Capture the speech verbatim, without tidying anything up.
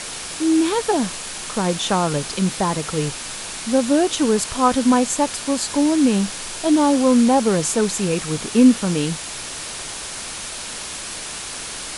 "Never!" cried Charlotte emphatically. "The virtuous part of my sex will scorn me, and I will never associate with infamy."